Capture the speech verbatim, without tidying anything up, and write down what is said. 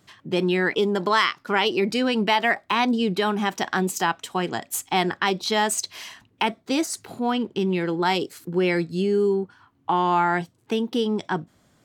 then you're in the black, right? You're doing better and you don't have to unstop toilets. And I just, at this point in your life where you are thinking about